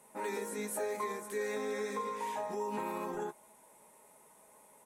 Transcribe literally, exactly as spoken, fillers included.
Nisisekete,